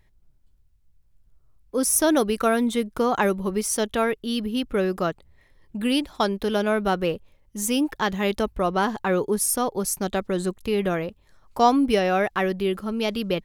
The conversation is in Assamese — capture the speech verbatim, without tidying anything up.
উচ্চ নৱীকৰণযোগ্য আৰু ভৱিষ্যতৰ ইভি প্ৰয়োগত গ্ৰিড সন্তুলনৰ বাবে জিংক আধাৰিত প্ৰবাহ আৰু উচ্চ উষ্ণতা প্ৰযুক্তিৰ দৰে কম ব্যয়ৰ আৰু দীৰ্ঘম্যাদী বেটাৰী